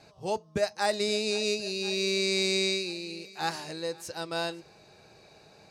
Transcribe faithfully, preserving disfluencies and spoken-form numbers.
حب علی اهل ثمن